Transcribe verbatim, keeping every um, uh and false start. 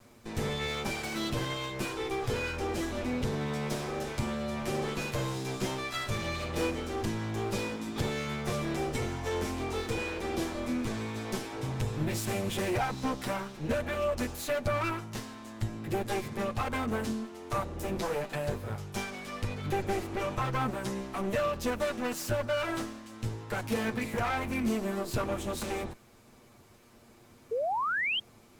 Myslím, že jablka nebylo by třeba, kdybych byl Adamem a ty moje Eva. Kdybych byl Adamem a měl tě vedle sebe, tak je bych rád vyměnil za možnost líp.